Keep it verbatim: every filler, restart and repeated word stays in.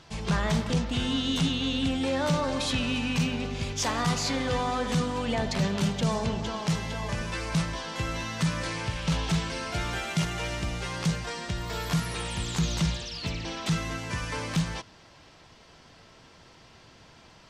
漫天地流絮，沙石落入了城中。